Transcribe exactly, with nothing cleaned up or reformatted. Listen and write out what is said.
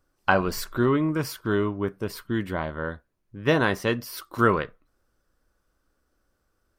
I was screwing the screw with the screwdriver. Then I said, screw it.